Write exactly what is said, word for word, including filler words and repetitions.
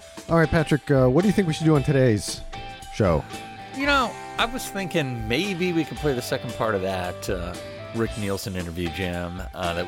All right, Patrick, uh, what do you think we should do on today's show? You know, I was thinking maybe we could play the second part of that uh, Rick Nielsen interview, Jim, uh, that